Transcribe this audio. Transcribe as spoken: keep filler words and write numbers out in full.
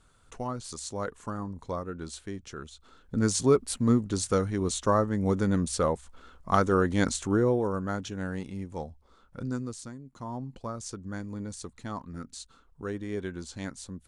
Twice a slight frown clouded his features, and his lips moved as though he was striving within himself, either against real or imaginary evil. And then the same calm, placid manliness of countenance radiated his handsome